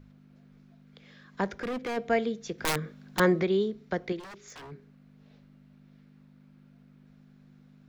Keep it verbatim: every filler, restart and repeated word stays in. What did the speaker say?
Открытая политика. Андрей Потылицын.